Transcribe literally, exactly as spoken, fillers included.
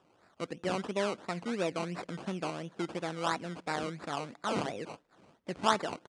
with the jauntable, funky rhythms and timbrels featured on Lightning's Bone song Always. The project